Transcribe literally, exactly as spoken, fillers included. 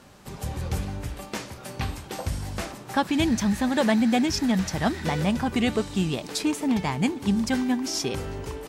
커피는 정성으로 만든다는 신념처럼 맛난 커피를 뽑기 위해 최선을 다하는 임종명 씨.